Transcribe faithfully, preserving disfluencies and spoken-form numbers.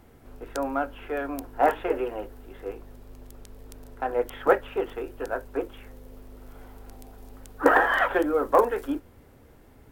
There's so much um, acid in it, you see. And it sweats, you see, to that pitch. So you're bound to keep